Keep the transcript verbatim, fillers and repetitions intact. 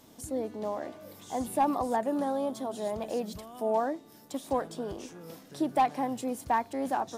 ignored, and some eleven million children aged four to fourteen keep that country's factories operating.